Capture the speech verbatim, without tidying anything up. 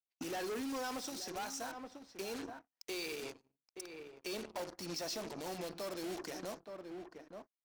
Y el algoritmo de Amazon se basa en, eh, en optimización, como un motor de búsqueda, ¿no?